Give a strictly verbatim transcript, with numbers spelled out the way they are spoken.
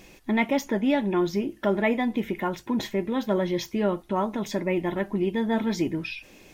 En aquesta diagnosi caldrà identificar els punts febles de la gestió actual del servei de recollida de residus.